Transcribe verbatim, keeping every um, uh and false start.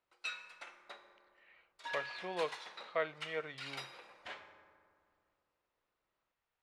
Поселок Хальмер-Ю.